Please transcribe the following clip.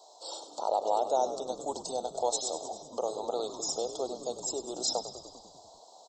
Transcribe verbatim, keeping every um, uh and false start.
Para mladá linha curtiana Kosovo, broj umrlih u svijetu od infekcije virusom